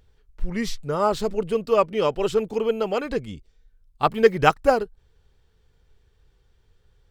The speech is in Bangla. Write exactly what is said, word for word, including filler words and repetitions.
পুলিশ না আসা পর্যন্ত আপনি অপারেশন করবেন না মানেটা কী? আপনি নাকি ডাক্তার?